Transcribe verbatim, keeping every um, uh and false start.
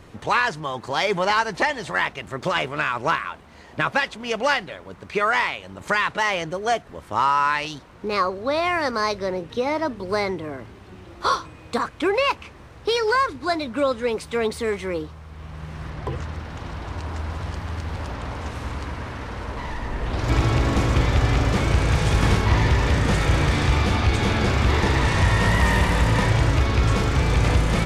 Plasmoclave without a tennis racket, for playing out loud. Now fetch me a blender with the puree and the frappe and the liquefy. Now where am I gonna get a blender? Doctor Nick! He loves blended girl drinks during surgery.